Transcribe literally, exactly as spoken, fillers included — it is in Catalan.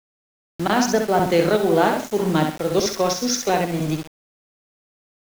Mas de planta irregular format per dos cossos clarament dividits.